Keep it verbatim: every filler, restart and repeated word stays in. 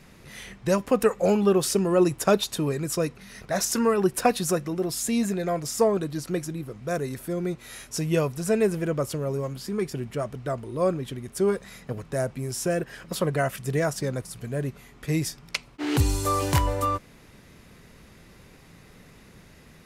they'll put their own little Cimorelli touch to it, and it's like that Cimorelli touch is like the little seasoning on the song that just makes it even better. You feel me? So yo, if there's any other video about Cimorelli want me to see, make sure to drop it down below and make sure to get to it. And with that being said, that's what I got for today. I'll see you next time. Eddie, peace.